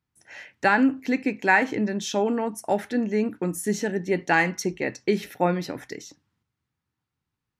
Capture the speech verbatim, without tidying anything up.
dann klicke gleich in den Shownotes auf den Link und sichere dir dein Ticket. Ich freue mich auf dich.